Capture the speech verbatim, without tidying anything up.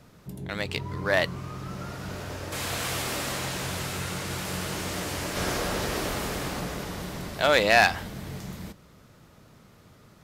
I'm gonna make it red. Oh yeah.